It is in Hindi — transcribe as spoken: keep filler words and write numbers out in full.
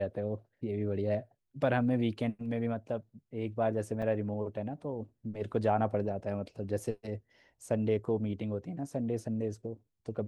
रहते हो, ये भी बढ़िया है। पर हमें वीकेंड में भी मतलब एक बार, जैसे मेरा रिमोट है ना, तो मेरे को जाना पड़ जाता है, मतलब जैसे संडे को मीटिंग होती है ना, संडे संडेज को, तो कभी